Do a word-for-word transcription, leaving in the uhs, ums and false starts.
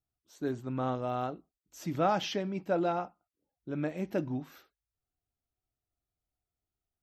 says the Maharal, Tziva Hashem mitala lema'et haguf.